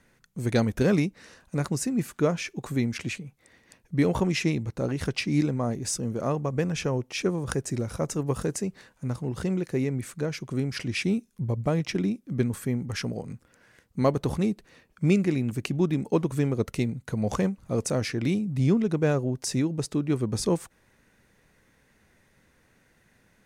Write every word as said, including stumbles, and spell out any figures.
וגם את רלי, אנחנו עושים מפגש עוקבים שלישי. ביום חמישי, בתאריך התשיעי למאי עשרים וארבע, בין השעות שבע וחצי ל-אחת עשרה וחצי, אנחנו הולכים לקיים מפגש עוקבים שלישי בבית שלי בנופים בשומרון. מה בתוכנית? מינגלין וכיבוד עם עוד עוקבים מרתקים כמוכם, הרצאה שלי, דיון לגבי הערוץ, ציור בסטודיו ובסוף